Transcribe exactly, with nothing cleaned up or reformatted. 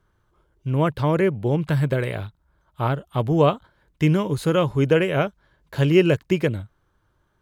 ᱱᱚᱶᱟ ᱴᱷᱟᱶ ᱨᱮ ᱵᱳᱢ ᱛᱟᱦᱮᱸ ᱫᱟᱲᱮᱭᱟᱜᱼᱟ ᱟᱨ ᱟᱵᱩᱣᱟᱜ ᱛᱤᱱᱟᱹᱜ ᱩᱥᱟᱹᱨᱟ ᱦᱩᱭ ᱫᱟᱲᱮᱭᱟᱜᱼᱟ ᱠᱷᱟᱹᱞᱤᱭ ᱞᱟᱹᱠᱛᱤ ᱠᱟᱱᱟ ᱾